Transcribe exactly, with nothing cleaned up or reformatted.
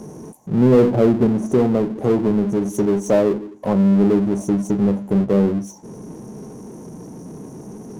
Neo-pagans still make pilgrimages to the site on religiously significant days.